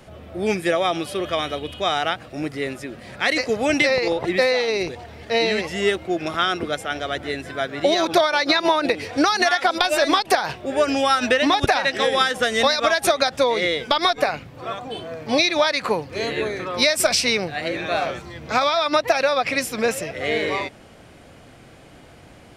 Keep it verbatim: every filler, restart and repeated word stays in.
wumvira wa musoro kabanza gutwara umugenzi we ariko ubundi bwo ibisanzwe iyo ugiye ku muhanda ugasanga abagenzi babiri utoranyamo nde none reka mbaze mota ubona uwa mbere n'utereka wazanye oya buretse gatoya bamota mwiri wariko Yesu ashimwe haba abamotari b'abakristo mese